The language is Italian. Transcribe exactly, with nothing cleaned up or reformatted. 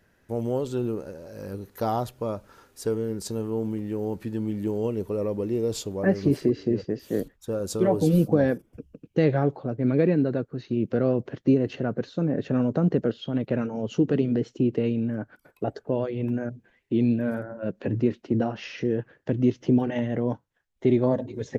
Famoso eh, Caspa, se, ave- se ne aveva un milione, più di un milione, quella roba lì adesso Eh vale una sì, sì, sì, follia. sì, sì. Cioè, c'è Però roba sfondo. comunque te calcola che magari è andata così, però per dire c'era persone, c'erano tante persone che erano super investite in Latcoin, in, eh, per dirti Dash, per dirti Monero. Ti ricordi queste